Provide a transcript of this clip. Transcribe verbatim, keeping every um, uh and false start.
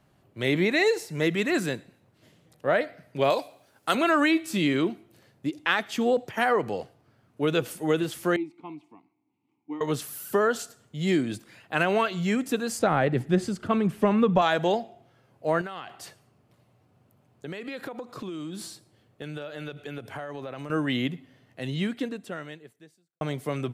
Maybe it is, maybe it isn't, right? Well, I'm going to read to you the actual parable where the where this phrase comes from, where it was first used. And I want you to decide if this is coming from the Bible or not. There may be a couple clues in the in the in the parable that I'm going to read, and you can determine if this is coming from the